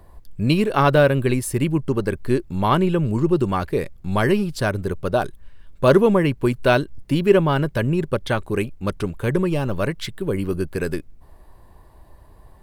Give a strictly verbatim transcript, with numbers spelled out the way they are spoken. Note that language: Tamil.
நீர் ஆதாரங்களை செறிவூட்டுவதற்கு மாநிலம் முழுவதுமாக மழையைச் சார்ந்திருப்பதால், பருவமழை பொய்த்தால் தீவிரமான தண்ணீர் பற்றாக்குறை மற்றும் கடுமையான வறட்சிக்கு வழிவகுக்கிறது.